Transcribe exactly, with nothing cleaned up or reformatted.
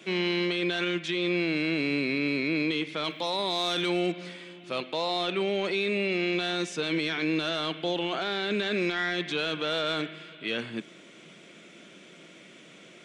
من الجن فقالوا فقالوا إنا سمعنا قرآنا عجبا يهدي